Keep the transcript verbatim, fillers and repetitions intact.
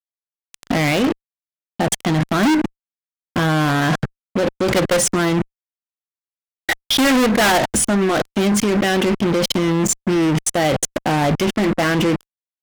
All right, that's kind of fun. Uh, let's look at this one. Here we've got somewhat fancier boundary conditions. We've set uh, different boundary